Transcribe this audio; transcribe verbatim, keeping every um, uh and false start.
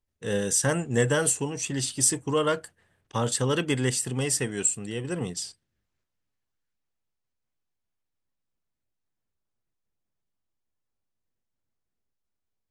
Ee, sen neden sonuç ilişkisi kurarak parçaları birleştirmeyi seviyorsun diyebilir miyiz?